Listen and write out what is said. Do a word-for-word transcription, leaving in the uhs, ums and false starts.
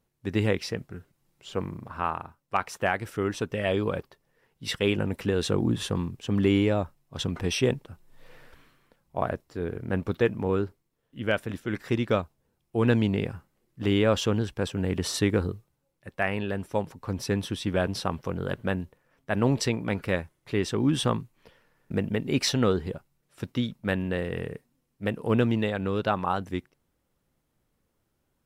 ved det her eksempel, som har vakt stærke følelser, det er jo, at israelerne klæder sig ud som, som læger og som patienter. Og at øh, man på den måde, i hvert fald ifølge kritikere, underminerer læger og sundhedspersonalets sikkerhed. At der er en eller anden form for konsensus i verdenssamfundet, at man, der er nogle ting, man kan klæde sig ud som, men, men ikke sådan noget her, fordi man, øh, man underminerer noget, der er meget vigtigt.